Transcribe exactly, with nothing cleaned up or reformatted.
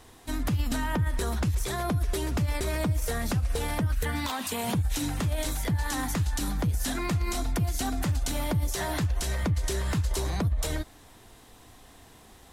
En privado, si a vos te interesa, yo quiero otra noche de esas. Nos desarmamos pieza por pieza.